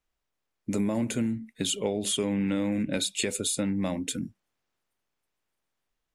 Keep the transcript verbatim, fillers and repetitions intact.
The mountain is also known as Jefferson Mountain.